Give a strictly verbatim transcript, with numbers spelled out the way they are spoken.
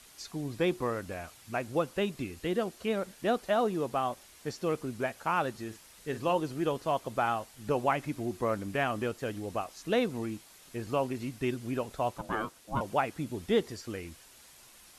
schools they burned down, like what they did. They don't care. They'll tell you about historically black colleges as long as we don't talk about the white people who burned them down. They'll tell you about slavery as long as you, they, we don't talk about what white people did to slaves.